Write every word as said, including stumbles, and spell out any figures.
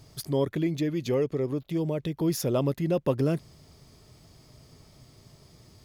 snorkelling જેવી જળ પ્રવૃત્તિઓ માટે કોઈ સલામતીનાં પગલાં